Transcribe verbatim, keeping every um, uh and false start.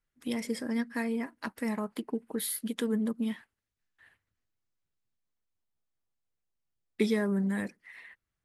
Beasiswanya kayak apa ya, roti kukus gitu bentuknya. Iya benar.